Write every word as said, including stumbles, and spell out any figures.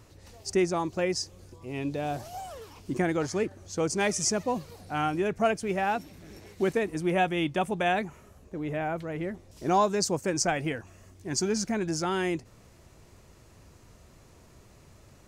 stays all in place, and uh, you kind of go to sleep. So it's nice and simple. Uh, the other products we have with it is we have a duffel bag that we have right here, and all of this will fit inside here. And so this is kind of designed